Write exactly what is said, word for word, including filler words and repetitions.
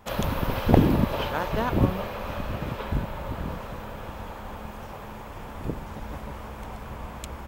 Got that one.